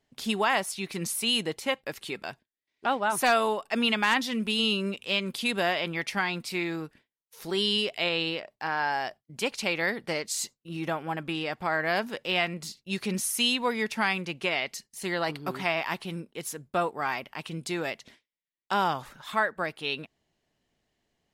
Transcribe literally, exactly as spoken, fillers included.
Key West, you can see the tip of Cuba. Oh, wow. So, I mean, imagine being in Cuba and you're trying to flee a uh, dictator that you don't want to be a part of, and you can see where you're trying to get. So you're like, mm-hmm. okay, I can, it's a boat ride. I can do it. Oh, heartbreaking.